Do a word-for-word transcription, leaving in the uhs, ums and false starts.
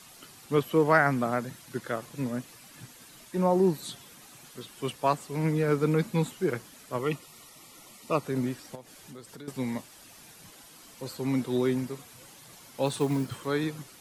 Uma pessoa vai andar de carro, não é? E não há luzes. As pessoas passam e é da noite não se vê, está bem? Tratem disso, só das três uma. Ou sou muito lindo, ou sou muito feio,